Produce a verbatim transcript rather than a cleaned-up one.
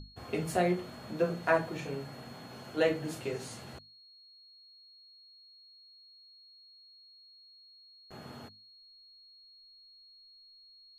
inside the air cushion, like this case.